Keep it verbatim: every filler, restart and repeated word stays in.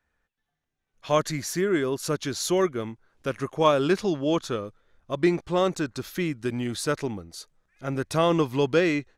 Hearty cereals such as sorghum that require little water are being planted to feed the new settlements, and the town of Lobey